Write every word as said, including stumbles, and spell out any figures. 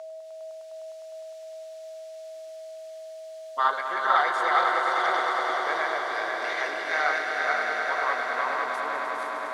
وعلى فكرة عايز أعرف